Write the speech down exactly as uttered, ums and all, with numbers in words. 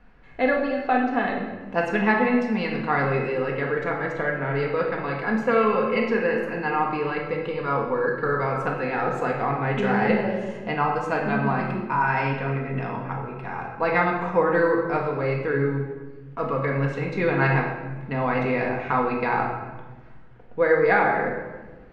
It'll be a fun time. That's been happening to me in the car lately. Like every time I start an audiobook, I'm like, I'm so into this, and then I'll be like thinking about work or about something else like on my drive, yes. and all of a sudden I'm like, I don't even know how we got. Like I'm a quarter of the way through a book I'm listening to, and I have no idea how we got where we are.